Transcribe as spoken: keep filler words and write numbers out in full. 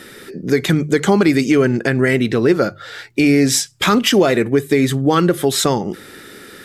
The com- the comedy that you and, and Randy deliver is punctuated with these wonderful songs.